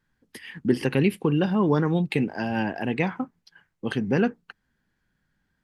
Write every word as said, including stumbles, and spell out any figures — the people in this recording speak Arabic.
بالتكاليف كلها، وانا ممكن آه، اراجعها، واخد بالك.